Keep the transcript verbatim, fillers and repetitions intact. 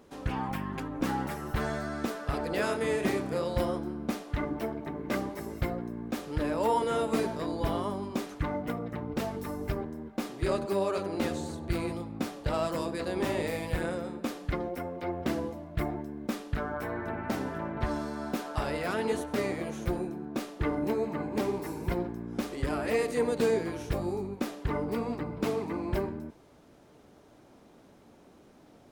Огнями реклам, неоновых ламп бьет город мне в спину, торопит меня, а я не спешу, я этим дышу.